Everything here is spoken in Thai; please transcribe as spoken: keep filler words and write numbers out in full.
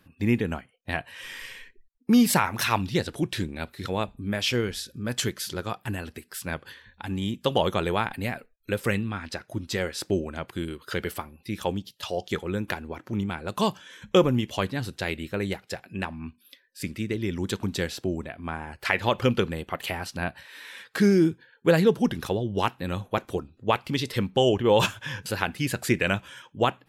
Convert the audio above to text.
นิดๆหน่อยๆนะฮะมีสามคำที่อยากจะพูดถึงครับคือคำว่า measures metrics แล้วก็ analytics นะครับอันนี้ต้องบอกไว้ก่อนเลยว่าอันเนี้ยreference มาจากคุณเจเรต สปูนะครับคือเคยไปฟังที่เขามีทอล์กเกี่ยวกับเรื่องการวัดพวกนี้มาแล้วก็เออมันมี point ที่น่าสนใจดีก็เลยอยากจะนำสิ่งที่ได้เรียนรู้จากคุณเจเรต สปูเนี่ยมาถ่ายทอดเพิ่มเติมในพอดแคสต์นะคือเวลาที่เราพูดถึงคำว่าวัดเนี่ยเนาะวัดผลวัดที่ไม่ใช่ temple ที่แปลว่าสถานที่ศักดิ์สิทธิ์นะวัด